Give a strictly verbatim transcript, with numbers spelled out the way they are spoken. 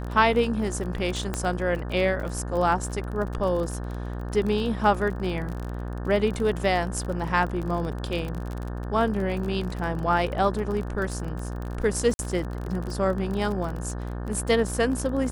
Hiding his impatience under an air of scholastic repose, Demi hovered near, ready to advance when the happy moment came, wondering meantime why elderly persons persisted in absorbing young ones, instead of sensibly